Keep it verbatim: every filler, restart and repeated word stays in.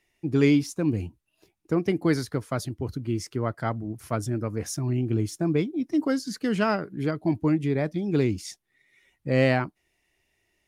inglês também. Então, tem coisas que eu faço em português que eu acabo fazendo a versão em inglês também, e tem coisas que eu já, já componho direto em inglês. É,